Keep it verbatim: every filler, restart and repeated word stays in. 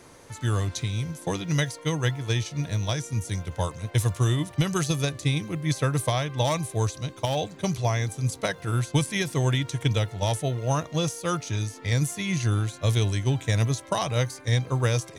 Bureau team for the New Mexico Regulation and Licensing Department. If approved, members of that team would be certified law enforcement called compliance inspectors with the authority to conduct lawful warrantless searches and seizures of illegal cannabis products and arrest